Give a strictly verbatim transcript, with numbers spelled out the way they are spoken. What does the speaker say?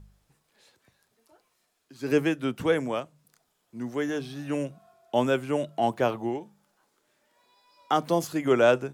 J'ai rêvé de toi et moi. Nous voyagions en avion en cargo. Intense rigolade.